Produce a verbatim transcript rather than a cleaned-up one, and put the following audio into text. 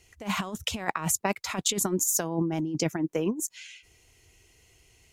The healthcare aspect touches on so many different things.